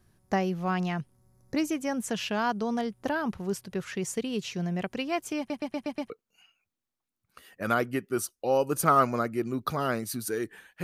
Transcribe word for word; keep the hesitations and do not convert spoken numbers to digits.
Тайваня. Президент США Дональд Трамп, выступивший с речью на мероприятии, And I get this all the time when I get new clients who say,